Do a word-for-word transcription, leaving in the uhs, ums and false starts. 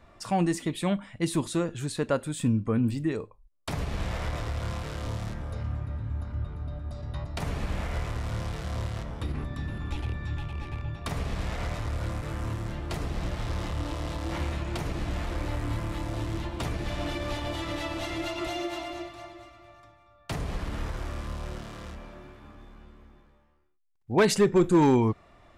sera en description. Et sur ce, je vous souhaite à tous une bonne vidéo. Wesh les potos!